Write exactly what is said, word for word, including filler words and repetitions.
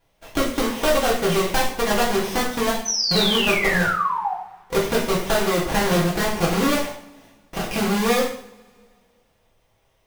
Qu'est-ce qu'il faudrait que je fasse pour avoir le sentiment de vivre pour moi? Est-ce que c'est ça de prendre du temps pour lire, pour cuisiner,